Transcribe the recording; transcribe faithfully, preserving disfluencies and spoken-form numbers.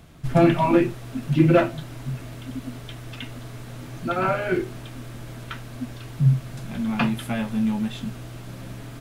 Point, Ollie. Give it up. No. And now you failed in your mission.